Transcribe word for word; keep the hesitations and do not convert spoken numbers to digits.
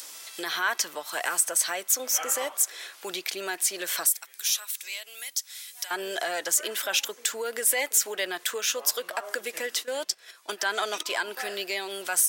Eine harte Woche. Erst das Heizungsgesetz, wo die Klimaziele fast abgeschafft werden mit. Dann äh, das Infrastrukturgesetz, wo der Naturschutz rückabgewickelt wird. Und dann auch noch die Ankündigung, was